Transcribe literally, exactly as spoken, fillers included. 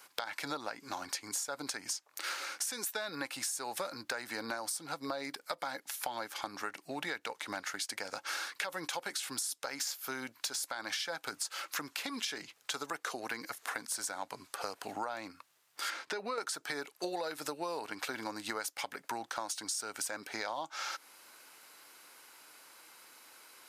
back in the late nineteen seventies. Since then, Nikki Silver and Davia Nelson have made about five hundred audio documentaries together, covering topics from space food to Spanish shepherds, from kimchi to the recording of Prince's album Purple Rain. Their works appeared all over the world, including on the U S public broadcasting service N P R,